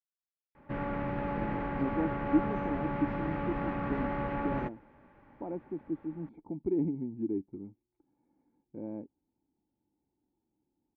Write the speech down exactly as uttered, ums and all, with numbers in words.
Mas eu acho que desde aquela época isso não foi bastante, que era, parece que as pessoas não se compreendem direito, né? É,